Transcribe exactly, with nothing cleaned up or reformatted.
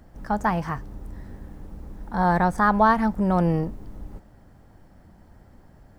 เข้าใจค่ะ เอ่อ เราทราบว่าทางคุณนนท์